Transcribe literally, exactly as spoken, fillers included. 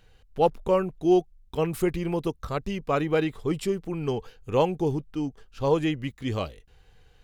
popcorn, Coke, কনফেটির মতো খাঁটি পারিবারিক হৈচৈপূর্ণ রঙকৌতুক সহজেই বিক্রি হয়